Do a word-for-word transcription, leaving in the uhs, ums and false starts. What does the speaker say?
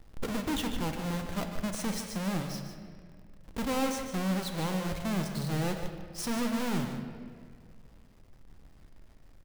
but the butcher thought of my cup consists in this. But as he was one that he has deserved, so have I.